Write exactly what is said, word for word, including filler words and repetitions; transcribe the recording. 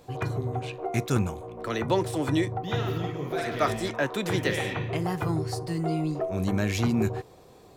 Étrange. Étonnant. Quand les banques sont venues, c'est parti à toute vitesse. Elle avance de nuit. On imagine